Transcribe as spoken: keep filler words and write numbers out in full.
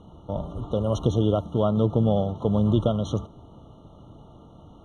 Tenemos que seguir actuando como, como indican esos